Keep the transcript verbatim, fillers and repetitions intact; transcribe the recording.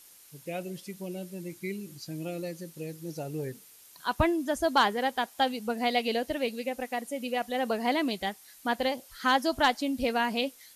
त्या दृष्टिकोनातून देखील संग्रहालयाचे प्रयत्न चालू आहेत. आपण जसं बाजारात आत्ता बघायला गेलो तर वेगवेगळ्या प्रकारचे दिवे आपल्याला बघायला मिळतात, मात्र हा जो प्राचीन ठेवा आहे